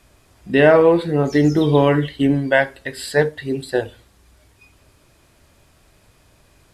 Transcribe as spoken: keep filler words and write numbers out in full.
There was nothing to hold him back except himself.